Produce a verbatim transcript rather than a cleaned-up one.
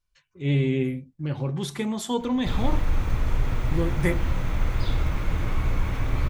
Eh, mejor busquemos otro mejor. Lo- de-